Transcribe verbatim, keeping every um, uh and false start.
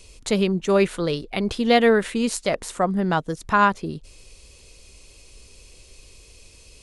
to him joyfully, and he led her a few steps from her mother's party.